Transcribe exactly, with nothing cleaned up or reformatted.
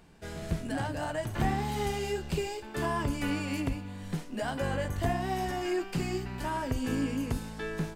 流れて行きたい流れて行きたい